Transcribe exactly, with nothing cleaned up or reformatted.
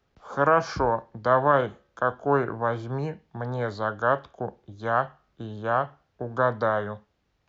Хорошо, давай какой возьми мне загадку я и я угадаю.